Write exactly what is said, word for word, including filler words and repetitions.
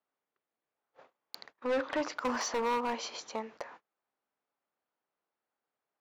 выбрать голосового ассистента